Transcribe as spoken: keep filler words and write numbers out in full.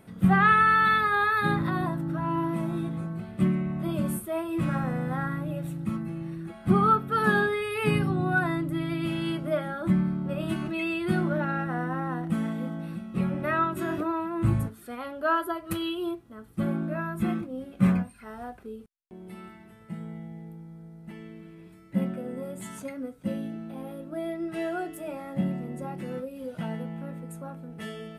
Five pride, they saved my life. Hopefully one day they'll make me the wife. You now to home to fangirls like me. Now fangirls like me are happy. Nicholas, Timothy, Edwin, Ruth, Dan, even Zachary, you are the perfect swap for me.